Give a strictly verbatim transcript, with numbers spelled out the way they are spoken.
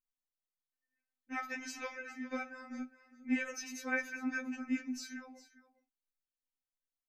Nach der misslungenen Übernahme mehren sich Zweifel an der Unternehmensführung.